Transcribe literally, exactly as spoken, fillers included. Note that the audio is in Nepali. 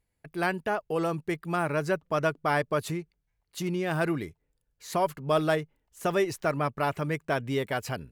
एट्लान्टा ओलम्पिकमा रजत पदक पाएपछि चिनियाँहरूले सफ्टबललाई सबै स्तरमा प्राथमिकता दिएका छन्।